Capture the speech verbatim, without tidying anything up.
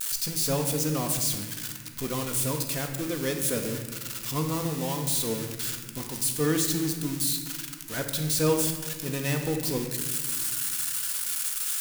dressed himself as an officer, put on a felt cap with a red feather, hung on a long sword, buckled spurs to his boots, wrapped himself in an ample cloak,